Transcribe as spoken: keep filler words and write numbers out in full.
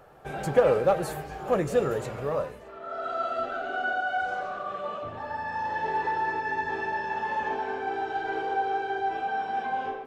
To go, that was quite exhilarating to ride.